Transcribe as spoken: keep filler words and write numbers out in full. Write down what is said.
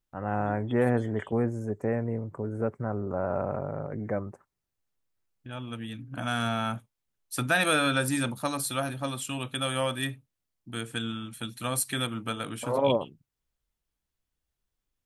انا جاهز لكويز تاني من كويزاتنا ال- الجامدة. يلا بينا. انا صدقني بقى لذيذه، بخلص الواحد يخلص شغله كده ويقعد ايه ب- في ال... في التراس كده بالبل... بشويه اه، الغل.